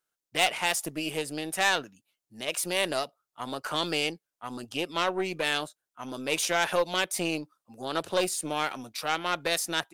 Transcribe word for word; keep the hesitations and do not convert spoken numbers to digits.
That has to be his mentality. Next man up. I'm going to come in. I'm going to get my rebounds. I'm going to make sure I help my team. I'm going to play smart. I'm going to try my best not to